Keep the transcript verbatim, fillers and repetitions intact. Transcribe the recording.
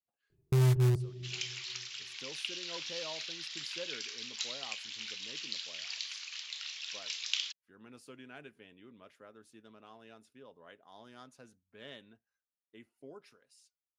So he's still sitting okay, all things considered, in the playoffs in terms of making the playoffs. But if you're a Minnesota United fan, you would much rather see them at Allianz Field, right? Allianz has been a fortress